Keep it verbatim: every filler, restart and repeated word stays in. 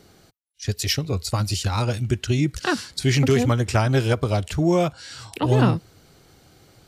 schätze ich schon so zwanzig Jahre im Betrieb. Ach, zwischendurch okay. mal eine kleine Reparatur. Ach, und ja.